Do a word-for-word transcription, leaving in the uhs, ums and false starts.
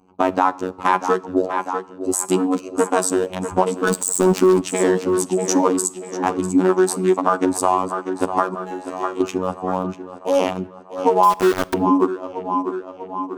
by Doctor Patrick Wolf, Distinguished Professor and twenty-first Century Chair in School Choice at the University of Arkansas Department of Education Reform, and co-author of the